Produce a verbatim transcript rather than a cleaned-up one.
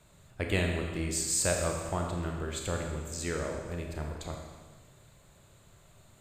Again, with these set of quantum numbers starting with zero, anytime we're talking